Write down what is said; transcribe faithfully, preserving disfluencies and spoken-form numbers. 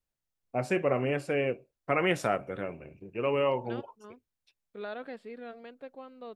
Así, para mí ese, para mí es arte realmente. Yo lo veo como No, no. Claro que sí, realmente cuando